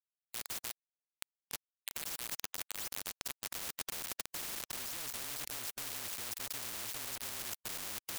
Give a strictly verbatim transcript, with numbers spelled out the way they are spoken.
Друзья, звоните по используйте автотему в нашем разговоре в прямом